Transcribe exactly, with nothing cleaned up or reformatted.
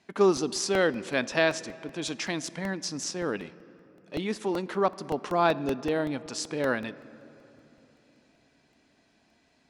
The miracle is absurd and fantastic, but there's a transparent sincerity, a youthful, incorruptible pride in the daring of despair in it.